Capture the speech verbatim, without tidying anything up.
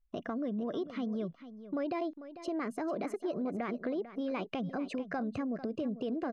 sẽ có người mua ít hay nhiều. Mới đây, trên mạng xã hội đã xuất hiện một đoạn clip ghi lại cảnh ông chú cầm theo một túi tiền tiến vào